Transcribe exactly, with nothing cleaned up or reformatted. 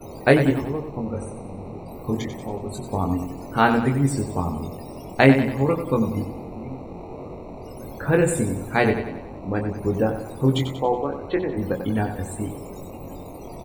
ꯑꯩꯒꯤ ꯍꯧꯔꯛꯐꯝꯒ ꯍꯧꯖꯤꯛ ꯐꯥꯎꯕꯁꯨ ꯄꯥꯝꯃꯤ, ꯍꯥꯟꯅꯗꯒꯤꯁꯨ ꯄꯥꯝꯃꯤ꯫ ꯑꯩꯒꯤ ꯍꯧꯔꯛꯐꯝꯒꯤ ꯈꯔꯁꯤꯡ ꯍꯥꯏꯔꯒꯗꯤ ꯃꯅꯤꯄꯨꯔꯗ ꯍꯧꯖꯤꯛ ꯐꯥꯎꯕ ꯆꯠꯅꯔꯤꯕ ꯏꯅꯥꯠ ꯑꯁꯤ